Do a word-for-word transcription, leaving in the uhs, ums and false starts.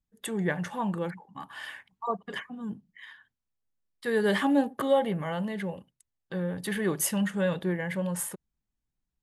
就是原创歌手嘛，然后就他们，对对对，他们歌里面的那种，呃，就是有青春，有对人生的思。